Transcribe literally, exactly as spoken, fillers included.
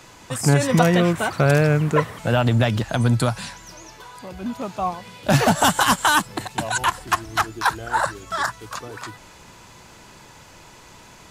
N'est-ce maillot friend. J'adore les blagues, abonne-toi. Abonne-toi pas. Clairement, si vous voulez des blagues, faites pas.